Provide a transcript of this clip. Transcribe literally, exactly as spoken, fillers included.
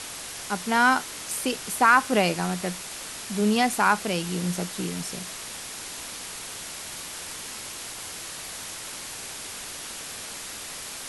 अपना साफ रहेगा, मतलब दुनिया साफ रहेगी उन सब चीज़ों से।